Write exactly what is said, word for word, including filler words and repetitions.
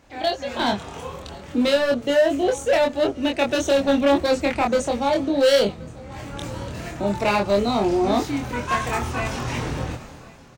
Aproximar. Meu Deus do céu, como é que a pessoa compra uma coisa que a cabeça vai doer? Comprava não, ó. O chifre tá crescendo.